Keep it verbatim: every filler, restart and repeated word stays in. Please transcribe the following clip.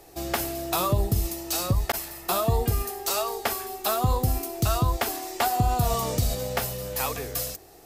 Oh, oh, oh, oh, oh, oh, oh. Powder.